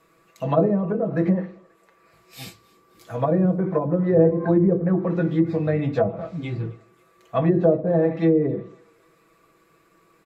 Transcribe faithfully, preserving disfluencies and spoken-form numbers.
हमारे यहाँ पे ना देखें, हमारे यहाँ पे प्रॉब्लम ये है कि कोई भी अपने ऊपर तनकीद सुनना ही नहीं चाहता। जी सर। हम ये चाहते हैं कि